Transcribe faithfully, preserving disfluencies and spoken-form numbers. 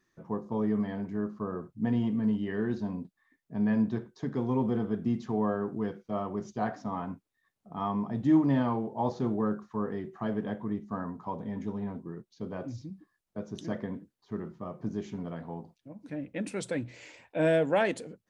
portfolio manager for many, many years, and and then t- took a little bit of a detour with uh, with Staxon. Um, I do now also work for a private equity firm called Angelino Group. So that's mm-hmm. that's a second sort of uh, position that I hold. Okay, interesting. Uh, right.